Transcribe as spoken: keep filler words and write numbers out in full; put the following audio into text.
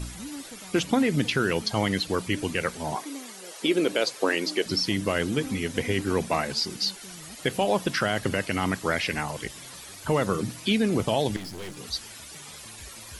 There's plenty of material telling us where people get it wrong. Even the best brains get deceived by a litany of behavioral biases. They fall off the track of economic rationality. However, even with all of these labels,